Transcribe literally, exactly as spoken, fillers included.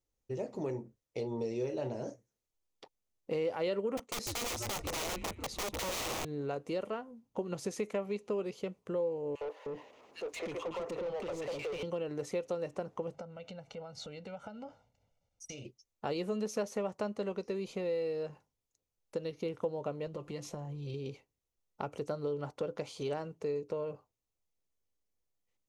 Era como en, en medio de la nada. Eh, hay algunos que son, hay otros que son como en la tierra. Como, no sé si es que has visto, por ejemplo, en el desierto donde están como estas máquinas que van subiendo y bajando. Sí. Ahí es donde se hace bastante lo que te dije de tener que ir como cambiando piezas y apretando unas tuercas gigantes y todo.